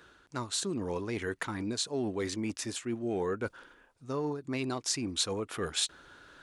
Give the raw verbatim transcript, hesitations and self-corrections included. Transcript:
Now, sooner or later, kindness always meets its reward, though it may not seem so at first.